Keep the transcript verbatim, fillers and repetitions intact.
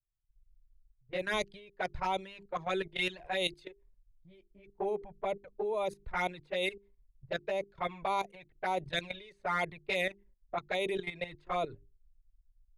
जेना कि कथामे कहल गेल अछि कि इकोप पट ओ स्थान छै जतय खम्बा एकटा जङ्गली साढ़केँ पकड़ि लेने छल।